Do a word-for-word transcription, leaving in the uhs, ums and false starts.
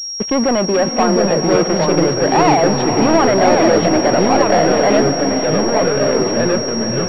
If you're going to be a farm that raises chickens for eggs, you want to know that you're going to get a lot of eggs. And if